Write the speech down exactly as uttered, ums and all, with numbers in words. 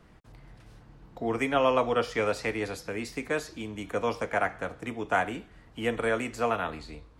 Coordina l'elaboració de sèries estadístiques i indicadors de caràcter tributari i en realitza l'anàlisi.